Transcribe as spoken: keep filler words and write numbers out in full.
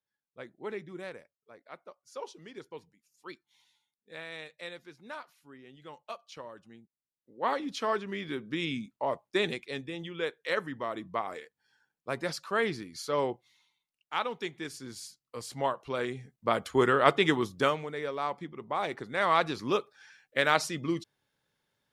Like, where they do that at? Like, I thought social media is supposed to be free. And, and if it's not free and you're going to upcharge me, why are you charging me to be authentic and then you let everybody buy it? Like, that's crazy. So I don't think this is a smart play by Twitter. I think it was dumb when they allowed people to buy it, because now I just look and I see blue